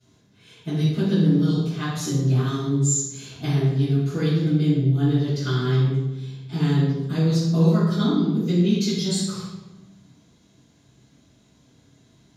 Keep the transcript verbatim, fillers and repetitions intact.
And they put them in little caps and gowns and, you know, paraded them in one at a time. And I was overcome with the need to just